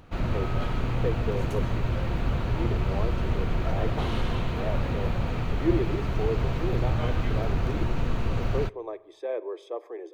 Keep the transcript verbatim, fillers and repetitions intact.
take care of what you need and want and what you like. Yeah, so the beauty of these four is it's really not much about a lead. The first one, like you said, where suffering is